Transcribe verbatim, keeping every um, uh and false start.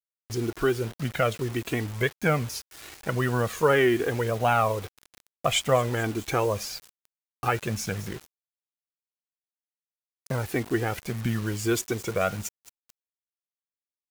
into prison because we became victims and we were afraid and we allowed a strong man to tell us, I can save you. And I think we have to be resistant to that and